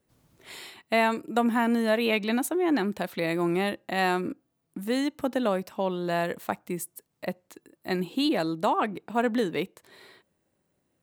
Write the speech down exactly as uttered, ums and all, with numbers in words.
Eh, de här nya reglerna som vi har nämnt här flera gånger. Eh, vi på Deloitte håller faktiskt ett, en hel dag har det blivit.